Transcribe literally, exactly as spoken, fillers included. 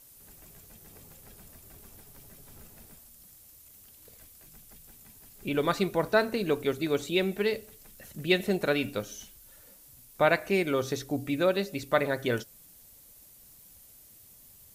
Y lo más importante, y lo que os digo siempre, bien centraditos, para que los escupidores disparen aquí al suelo.